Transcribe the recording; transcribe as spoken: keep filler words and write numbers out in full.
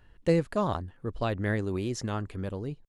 "They have gone," replied Mary Louise noncommittally.